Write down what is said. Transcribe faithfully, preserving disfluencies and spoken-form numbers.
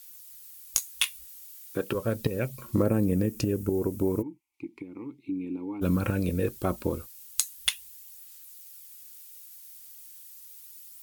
Katuka adek ma rangine tye buruburu kiketo inge lawala ma rangine papul.